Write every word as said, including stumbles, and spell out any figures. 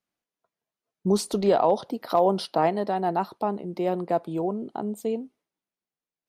Musst du dir auch die grauen Steine deiner Nachbarn in deren Gabionen ansehen?